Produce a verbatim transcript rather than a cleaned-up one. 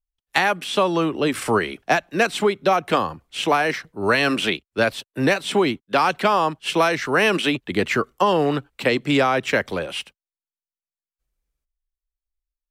Absolutely free at netsuite.com slash Ramsey. That's netsuite.com slash Ramsey to get your own K P I checklist.